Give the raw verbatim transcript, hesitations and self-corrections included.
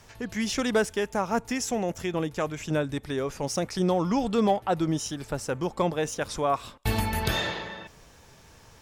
Et puis Cholet Basket a raté son entrée dans les quarts de finale des playoffs en s'inclinant lourdement à domicile face à Bourg-en-Bresse hier soir.